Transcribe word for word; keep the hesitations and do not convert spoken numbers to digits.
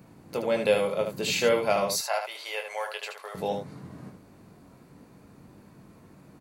the window of the show house, happy he had mortgage approval.